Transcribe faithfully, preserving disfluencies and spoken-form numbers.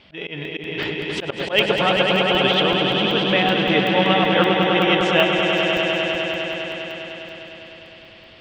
Instead of playing in front of people to show that he was mad that they had blown up everything he had said.